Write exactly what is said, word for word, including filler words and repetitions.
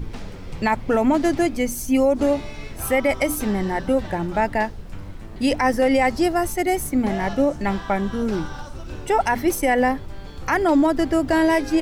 Nakplɔ mɔdodo dzesiwo ɖo se ɖe esime naɖo Gambaga. Yi azɔlia dzi va se ɖe esime naɖo Nankpanduri. Tso afi sia la, anɔ mɔdodo gã la dzi